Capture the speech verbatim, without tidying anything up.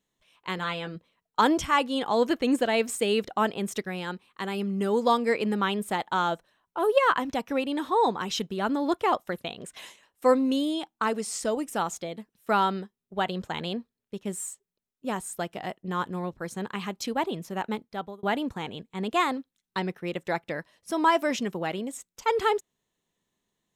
And I am untagging all of the things that I have saved on Instagram, and I am no longer in the mindset of, oh yeah, I'm decorating a home, I should be on the lookout for things. For me, I was so exhausted from wedding planning because, yes, like a not normal person, I had two weddings, so that meant double wedding planning. And again, I'm a creative director, so my version of a wedding is ten times